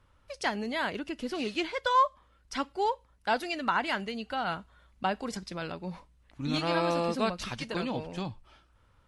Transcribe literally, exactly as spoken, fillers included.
있지 않느냐 이렇게 계속 얘기를 해도 자꾸 나중에는 말이 안 되니까 말꼬리 잡지 말라고 이 얘기를 하면서 계속 막 자주권이 없죠.